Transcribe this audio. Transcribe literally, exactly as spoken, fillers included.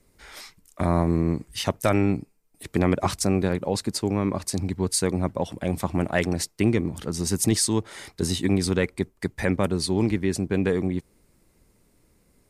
Ähm, ich habe dann, ich bin dann mit achtzehn direkt ausgezogen am achtzehnten Geburtstag und habe auch einfach mein eigenes Ding gemacht. Also es ist jetzt nicht so, dass ich irgendwie so der ge- gepamperte Sohn gewesen bin, der irgendwie